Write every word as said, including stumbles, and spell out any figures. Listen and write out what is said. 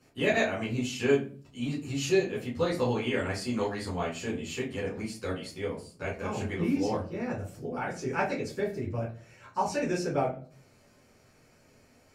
Yeah, I mean, he should he he should if he plays the whole year, and I see no reason why he shouldn't, he should get at least thirty steals. That that Oh, should be the easy. floor. Yeah, the floor. I see. I think it's fifty, but I'll say this about